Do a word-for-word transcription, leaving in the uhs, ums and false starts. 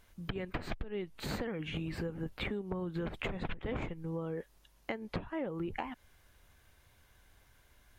The anticipated synergies of the two modes of transportation were entirely absent.